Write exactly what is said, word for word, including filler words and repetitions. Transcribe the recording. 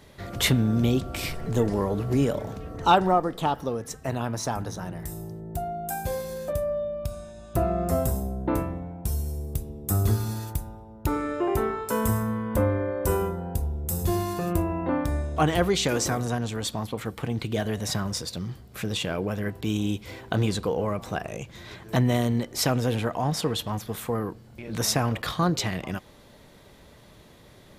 to make the world real. I'm Robert Kaplowitz, and I'm a sound designer. On every show, sound designers are responsible for putting together the sound system for the show, whether it be a musical or a play. And then sound designers are also responsible for the sound content in a